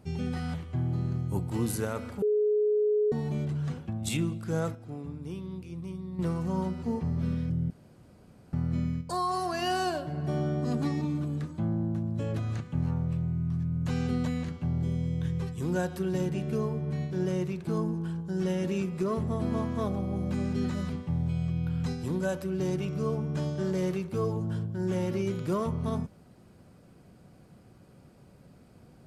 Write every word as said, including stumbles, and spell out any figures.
Okuzaku Juka kuningi ninobu. Oh yeah. Mm-hmm. You got to let it go, let it go, let it go. You got to let it go, let it go, let it go.